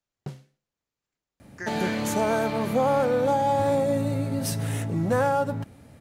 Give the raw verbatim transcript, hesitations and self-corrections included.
The time of our lives, and now the